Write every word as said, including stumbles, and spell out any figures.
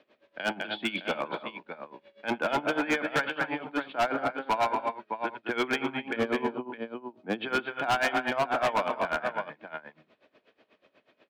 and the seagull, and under the oppression of the silent fog, the tolling bell measures time, not our time.